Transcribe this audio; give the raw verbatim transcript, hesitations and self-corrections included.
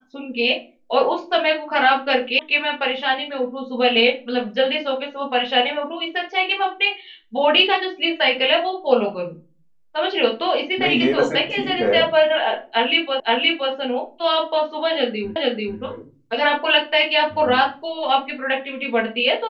सुन के और उस समय को खराब करके कि मैं परेशानी में उठूं सुबह लेट, मतलब जल्दी सो के सुबह परेशानी में उठूं, इससे अच्छा है कि मैं अपने बॉडी का जो स्लीप साइकिल है वो फॉलो करूं। समझ रहे हो? तो इसी नहीं, तरीके ये से वैसे होता है कि अगर ठीक है। जैसे आप अगर अर्ली अर्ली पर्सन हो तो आप सुबह जल्दी उठो। हम्म, अगर आपको लगता है कि आपको हम्म, रात को आपकी प्रोडक्टिविटी बढ़ती है तो